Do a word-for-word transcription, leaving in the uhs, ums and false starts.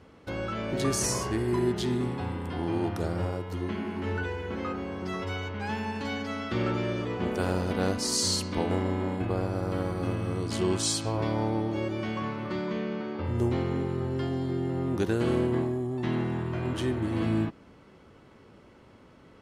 de sede o gado, dar às pombas o sol num grão de milho.